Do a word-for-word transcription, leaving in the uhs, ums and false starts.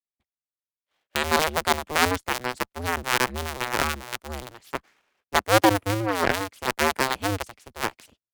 Hän oli lukenut luistelleensa puheenvuoron minulle aamulla puhelimessa ja pyytänyt minua ja Aleksia paikalle henkiseksi tueksi.